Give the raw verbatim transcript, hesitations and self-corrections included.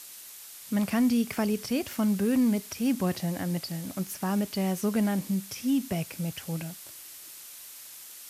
Man kann die Qualität von Böden mit Teebeuteln ermitteln, und zwar mit der sogenannten Tea-Bag-Methode.